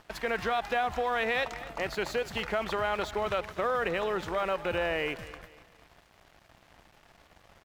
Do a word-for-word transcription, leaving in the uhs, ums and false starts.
It's going to drop down for a hit, and Sositsky comes around to score the third Hillers run of the day.